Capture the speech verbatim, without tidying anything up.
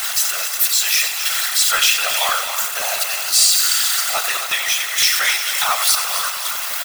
musician, especially an art one that is, uh, they, they usually restrain the powers of